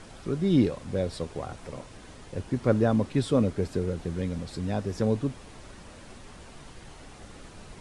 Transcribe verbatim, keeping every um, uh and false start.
Dio, verso quattro. E qui parliamo chi sono queste ore che vengono segnate. Siamo tutti